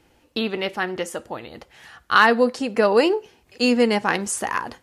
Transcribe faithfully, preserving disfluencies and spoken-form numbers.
even if I'm disappointed. I will keep going even if I'm sad.